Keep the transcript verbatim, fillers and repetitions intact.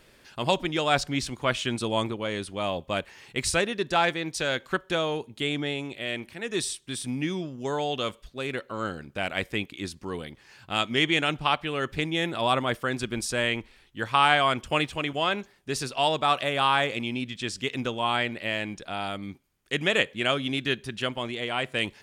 I'm hoping you'll ask me some questions along the way as well, but excited to dive into crypto gaming and kind of this this new world of play to earn that I think is brewing. Uh, maybe an unpopular opinion. A lot of my friends have been saying, you're high on twenty twenty-one. This is all about A I, and you need to just get into line and um, admit it. You know, you need to, to jump on the A I thing.